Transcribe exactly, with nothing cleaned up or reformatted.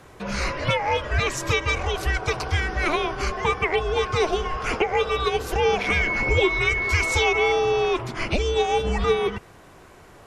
نعم يستمر في تقديمها من عودهم على الأفراح والانتصارات هو أولى.